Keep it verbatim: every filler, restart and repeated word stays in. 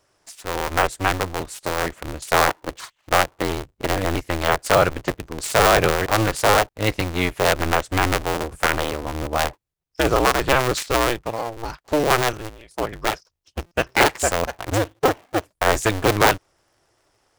So a most memorable story from the site, which might be, you know, anything outside of a typical site or on the site, anything you found the most memorable or funny along the way. There's a lot of humorous stories, but I'll uh, pull one out of you for you, Brett. Excellent. That's a good one.